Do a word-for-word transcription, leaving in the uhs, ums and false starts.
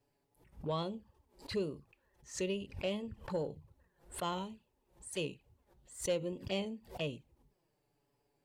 One, two, three, and four, five, six, seven, and eight.